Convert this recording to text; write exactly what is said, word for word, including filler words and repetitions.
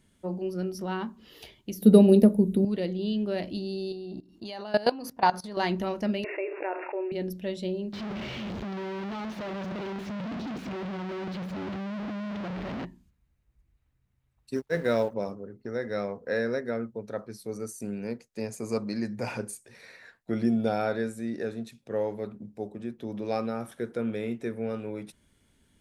alguns anos lá, estudou muito a cultura, a língua, e, e ela ama os pratos de lá, então ela também fez pratos colombianos pra gente. E, nossa, é uma experiência riquíssima, realmente, assim, muito bacana. Que legal, Bárbara, que legal. É legal encontrar pessoas assim, né, que têm essas habilidades culinárias e a gente prova um pouco de tudo. Lá na África também teve uma noite